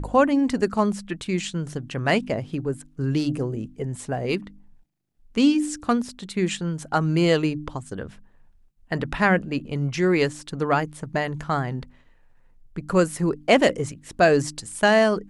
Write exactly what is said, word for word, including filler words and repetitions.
According to the constitutions of Jamaica, he was legally enslaved. These constitutions are merely positive and apparently injurious to the rights of mankind, because whoever is exposed to sale